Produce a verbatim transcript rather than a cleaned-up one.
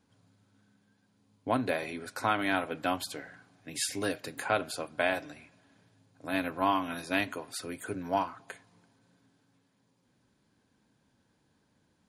One day he was climbing out of a dumpster, and he slipped and cut himself badly. It landed wrong on his ankle, so he couldn't walk.